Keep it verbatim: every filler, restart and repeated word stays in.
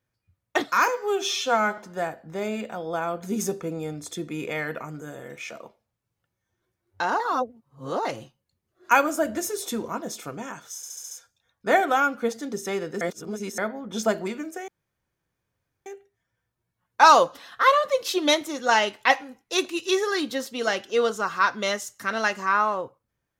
I was shocked that they allowed these opinions to be aired on their show. Oh, boy. I was like, this is too honest for maths. They're allowing Kristen to say that this is terrible, just like we've been saying. Oh, I don't think she meant it like, I, it could easily just be like, it was a hot mess, kind of like how